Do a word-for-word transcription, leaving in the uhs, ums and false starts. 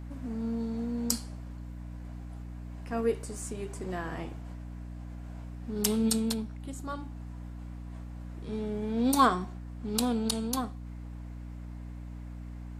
Mm. Can't wait to see you tonight. Mm. Kiss mom. Mwah. Mwah, mwah, mwah.